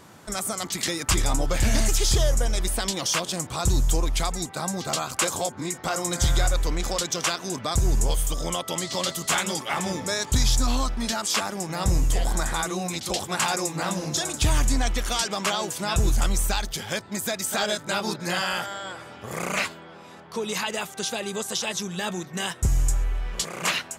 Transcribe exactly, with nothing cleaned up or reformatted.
نزنم تیغه تیغمو به حتی که شعر بنویسم یا شاجم پلود تو رو کبود دمو درخت خواب میپرونه جیگر تو میخوره جا جغور بغور استخوناتو میکنه تو تنور عموم به پیشنهاد میرم شرونمون تخم حرومی تخم حروم نمون چه میکردین اگه قلبم رعوف نبود همین سر که هت میزدی سرت نبود نه کلی هدف داشت ولی واسش عجول نبود نه